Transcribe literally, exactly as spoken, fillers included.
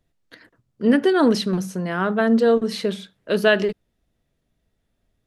Neden alışmasın ya? Bence alışır. Özellikle